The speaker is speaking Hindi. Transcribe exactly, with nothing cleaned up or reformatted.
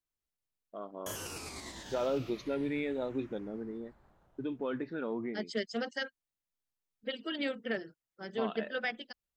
हाँ हाँ, ज्यादा घुसना भी नहीं है, ज्यादा कुछ करना भी नहीं है, तो तुम पॉलिटिक्स में रहोगे नहीं। अच्छा अच्छा, मतलब बिल्कुल न्यूट्रल, जो हाँ, डिप्लोमेटिक